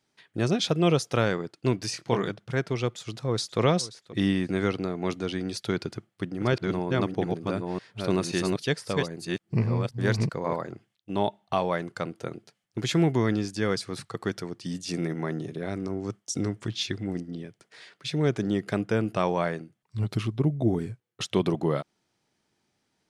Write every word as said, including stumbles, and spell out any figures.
Меня, знаешь, одно расстраивает. Ну, до сих пор это, про это уже обсуждалось сто раз, и, наверное, может, даже и не стоит это поднимать, но напомню, да, что у нас есть текст Align, Vertical Align, но Align контент. Ну, почему было не сделать вот в какой-то вот единой манере, а? Ну, вот, ну, почему нет? Почему это не контент Align? Ну, это же другое. Что другое?